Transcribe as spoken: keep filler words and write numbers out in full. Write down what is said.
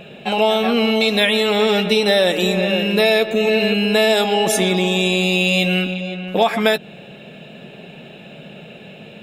أمرا من عندنا إنا كنا مرسلين رحمة